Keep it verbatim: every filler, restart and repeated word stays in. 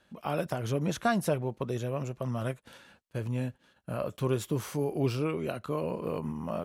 ale także o mieszkańcach, bo podejrzewam, że pan Marek pewnie turystów użył jako